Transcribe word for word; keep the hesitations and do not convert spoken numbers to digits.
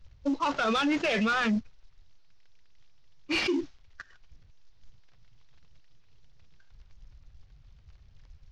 เป็นความสามารถพิเศษมาก